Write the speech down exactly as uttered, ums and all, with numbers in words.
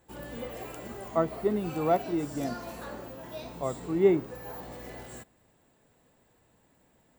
are sinning directly against or create